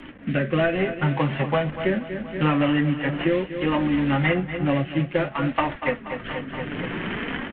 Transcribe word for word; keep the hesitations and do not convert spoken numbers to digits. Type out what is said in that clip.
Declare, en conseqüència, la delimitació i l'emmillonament de la finca en tals termes.